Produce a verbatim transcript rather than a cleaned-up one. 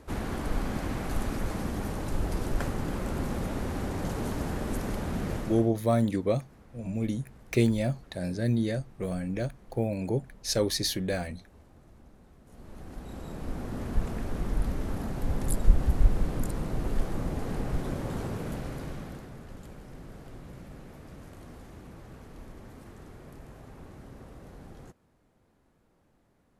bw'obuvanjuba omuli Kenya, Tanzania, Rwanda, Congo, South Sudan.